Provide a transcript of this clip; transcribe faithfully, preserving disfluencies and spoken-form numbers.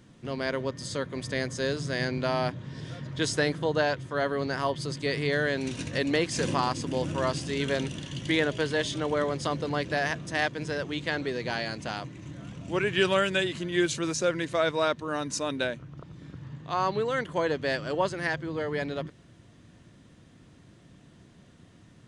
no matter what the circumstance is, and uh, just thankful that for everyone that helps us get here and, and makes it possible for us to even be in a position to where when something like that happens that we can be the guy on top. What did you learn that you can use for the seventy-five lapper on Sunday? Um, we learned quite a bit. I wasn't happy with where we ended up